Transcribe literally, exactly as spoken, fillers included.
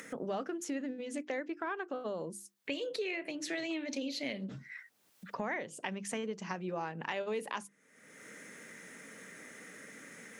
Welcome to the Music Therapy Chronicles. Thank you. Thanks for the invitation. Of course. I'm excited to have you on. I always ask